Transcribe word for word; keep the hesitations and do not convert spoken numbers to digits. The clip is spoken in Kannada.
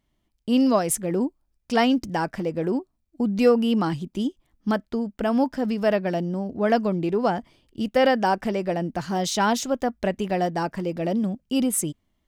ಇನ್ವಾಯ್ಸ್‌ಗಳು, ಕ್ಲೈಂಟ್ ದಾಖಲೆಗಳು, ಉದ್ಯೋಗಿ ಮಾಹಿತಿ ಮತ್ತು ಪ್ರಮುಖ ವಿವರಗಳನ್ನು ಒಳಗೊಂಡಿರುವ ಇತರ ದಾಖಲೆಗಳಂತಹ ಶಾಶ್ವತ ಪ್ರತಿಗಳ ದಾಖಲೆಗಳನ್ನು ಇರಿಸಿ.